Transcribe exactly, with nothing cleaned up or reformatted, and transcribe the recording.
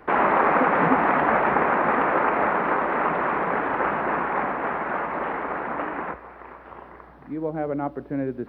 You will have an opportunity to